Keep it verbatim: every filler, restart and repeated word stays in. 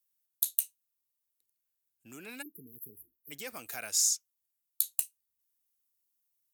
Nunannen tumatir a gefen karas.